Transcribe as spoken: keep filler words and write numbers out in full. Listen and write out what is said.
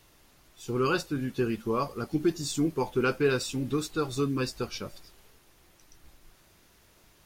Sur le reste du territoire, la compétition porte l'appellation d'Osterzonenmeisterschaft.